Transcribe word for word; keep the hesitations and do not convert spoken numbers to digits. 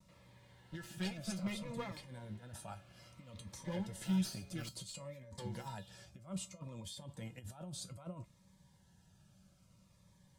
Your faith has made you well. And identify, you know, through prayer, through fasting, through starting it to God. If I'm struggling with something, if I don't, if I don't.